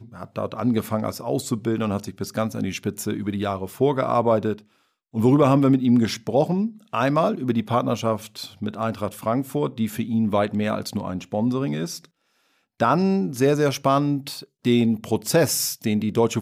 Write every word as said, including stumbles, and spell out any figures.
hat dort angefangen als Auszubildender und hat sich bis ganz an die Spitze über die Jahre vorgearbeitet. Und worüber haben wir mit ihm gesprochen? Einmal über die Partnerschaft mit Eintracht Frankfurt, die für ihn weit mehr als nur ein Sponsoring ist. Dann, sehr, sehr spannend, den Prozess, den die Deutsche